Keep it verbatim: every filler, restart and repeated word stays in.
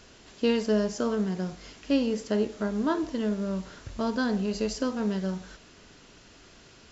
Here's a silver medal. Hey, you studied for a month in a row. Well done, here's your silver medal.